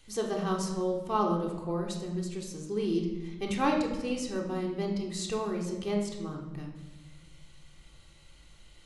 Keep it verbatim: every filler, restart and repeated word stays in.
Of the household followed, of course, their mistress's lead, and tried to please her by inventing stories against Monica.